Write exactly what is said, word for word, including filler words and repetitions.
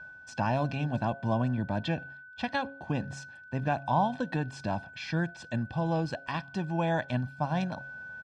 Style game without blowing your budget? Check out Quince. They've got all the good stuff, shirts and polos, activewear, and fine